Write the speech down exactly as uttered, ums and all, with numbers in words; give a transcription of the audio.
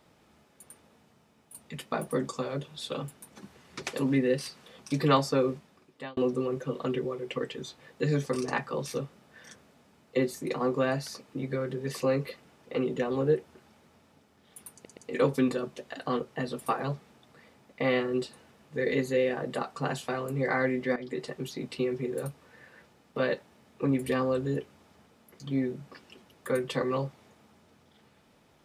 It's by BirdCloud, so it'll be this. You can also download the one called Underwater Torches. This is for Mac also. It's the On Glass. You go to this link and you download it. It opens up on, as a file, and there is a uh, .class file in here. I already dragged it to M C T M P though. But when you've downloaded it, you go to terminal,